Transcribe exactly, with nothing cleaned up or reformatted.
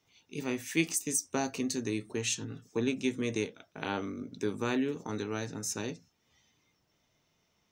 If I fix this back into the equation, will it give me the um, the value on the right hand side?